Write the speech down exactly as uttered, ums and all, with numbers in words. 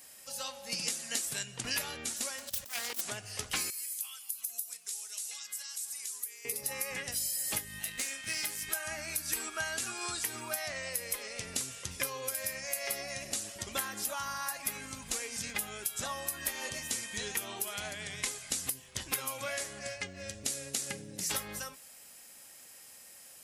Of the innocent blood drenched Frenchman, keep on moving though the water still raging. And in this mind you might lose your way, your way. You might try to do crazy, but don't let it slip you no way, no way. Sometimes